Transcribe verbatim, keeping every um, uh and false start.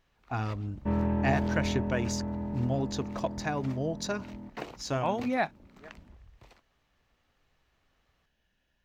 um, air pressure based Molotov cocktail mortar. So oh yeah.